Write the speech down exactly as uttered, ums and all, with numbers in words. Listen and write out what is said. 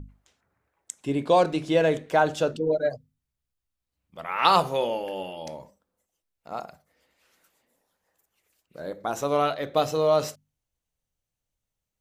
Ti ricordi chi era il calciatore? Bravo! Ah, è passato la, è passato la